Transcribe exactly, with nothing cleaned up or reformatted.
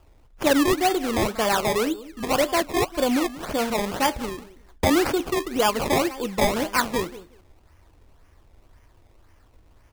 चंदीगड विमानतळावरील भारताच्या प्रमुख शहरांसाठी अनुसूचित व्यावसायिक उड्डाणे आहेत.